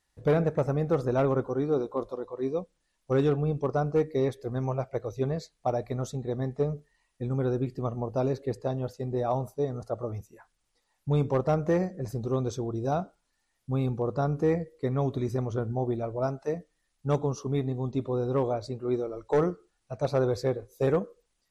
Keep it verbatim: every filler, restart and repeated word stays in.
Esperan desplazamientos de largo recorrido o de corto recorrido. Por ello es muy importante que extrememos las precauciones para que no se incrementen el número de víctimas mortales, que este año asciende a once en nuestra provincia. Muy importante el cinturón de seguridad, muy importante que no utilicemos el móvil al volante, no consumir ningún tipo de drogas, incluido el alcohol, la tasa debe ser cero,